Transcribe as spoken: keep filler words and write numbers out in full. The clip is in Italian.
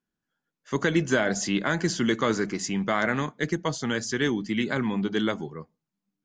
Focalizzarsi anche sulle cose che si imparano e che possono essere utili al mondo del lavoro.